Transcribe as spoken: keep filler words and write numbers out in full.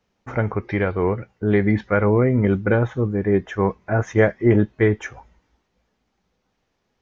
Un francotirador le disparó en el brazo derecho hacia el pecho.